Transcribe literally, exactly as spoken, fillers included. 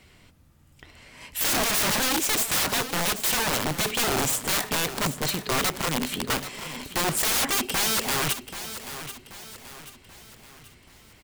Filippos è stato poi chiaramente pianista e compositore prolifico. Pensate che